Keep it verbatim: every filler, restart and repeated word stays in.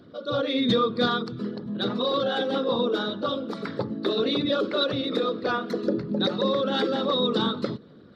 Toribio Can, enamora la bola, Toribio, Toribio Can, enamora la bola.